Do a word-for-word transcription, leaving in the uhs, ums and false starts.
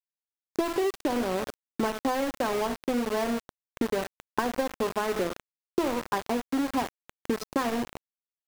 Certain channels, my parents are watching them to the other provider, so I actually had to sign